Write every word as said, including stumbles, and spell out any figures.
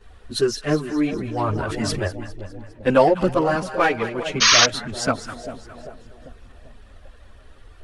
as every one of his men, and all but the last wagon which he drives himself.